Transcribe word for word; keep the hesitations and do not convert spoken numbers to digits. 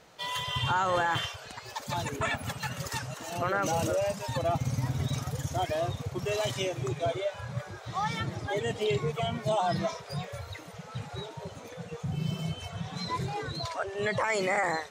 आ हुआ सोना पूरा साडा खुदे दा शेर भी गाड़ी है ਇਹਦੇ ਠੀਕ ਵੀ ਕੰਮ ਸਾਰਦਾ ਨਠਾਈ ਨਾ